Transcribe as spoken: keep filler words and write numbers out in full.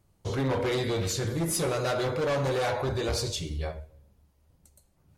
Nel suo primo periodo di servizio la nave operò nelle acque della Sicilia.